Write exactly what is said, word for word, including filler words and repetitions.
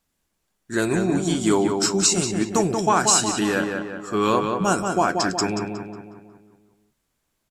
人物亦有出现于动画系列和漫画之中。